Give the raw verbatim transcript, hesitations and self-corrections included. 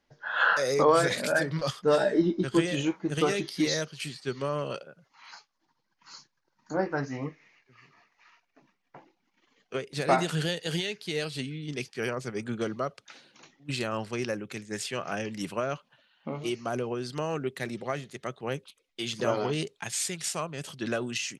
Ouais, ouais. Exactement. Donc, il, il faut Rien, toujours que toi, rien tu puisses... qu'hier, justement, euh, Ouais, vas-y. ouais, j'allais dire Pas. rien, rien qu'hier, j'ai eu une expérience avec Google Maps où j'ai envoyé la localisation à un livreur et Mhm. malheureusement, le calibrage n'était pas correct et je l'ai Voilà. envoyé à cinq cents mètres de là où je suis.